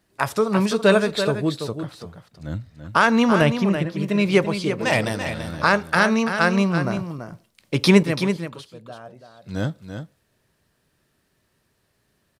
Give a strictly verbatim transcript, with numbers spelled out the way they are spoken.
Αυτό νομίζω το έλεγα και στο Woodstock αυτό. Αν ήμουν εκείνη την εποχή, γιατί είναι η ίδια εποχή. Ναι, ναι, ναι. Αν ήμουν εκείνη την εποχή.